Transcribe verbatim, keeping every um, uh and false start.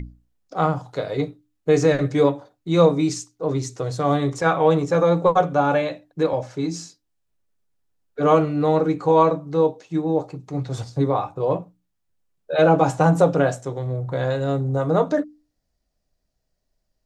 Ah, ok. Per esempio, io ho vis- ho visto, mi sono inizia- ho iniziato a guardare The Office, però non ricordo più a che punto sono arrivato. Era abbastanza presto comunque, eh, non, non per-